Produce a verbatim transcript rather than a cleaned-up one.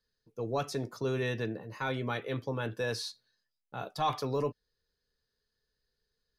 the what's included and, and how you might implement this. Uh, talked a little